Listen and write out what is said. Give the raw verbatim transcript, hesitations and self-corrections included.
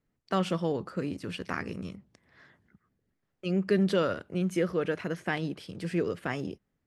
到时候我可以就是打给您，您跟着您结合着他的翻译听，就是有的翻译。